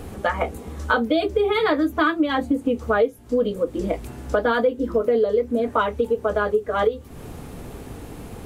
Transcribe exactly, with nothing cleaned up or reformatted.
होता है। अब देखते हैं राजस्थान में आज किसकी ख्वाहिश पूरी होती है। बता दें कि होटल ललित में पार्टी के पदाधिकारी